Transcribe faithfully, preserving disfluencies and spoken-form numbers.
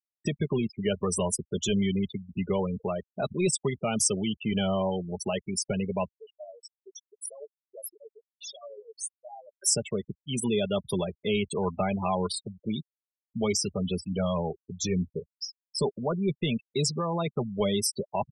typically to get results at the gym, you need to be going like at least three times a week, you know, most likely spending about three hours et cetera. You could easily add up to like eight or nine hours a week wasted on just, you know, gym things. So what do you think? Is there like a ways to opt